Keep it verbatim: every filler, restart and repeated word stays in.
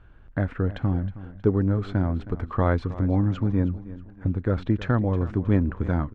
After a time, there were no sounds but the cries of the mourners within, and the gusty turmoil of the wind without.